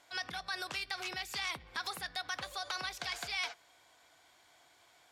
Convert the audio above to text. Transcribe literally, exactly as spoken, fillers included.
Uma tropa no beat, então rimexé. A vossa tropa tá solta mais cachê.